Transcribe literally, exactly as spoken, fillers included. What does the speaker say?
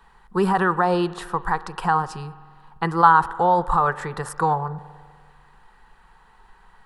We had a rage for practicality and laughed all poetry to scorn.